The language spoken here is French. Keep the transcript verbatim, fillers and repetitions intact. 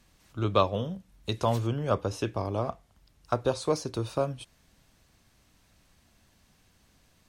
Le baron, étant venu à passer par là, aperçoit cette femme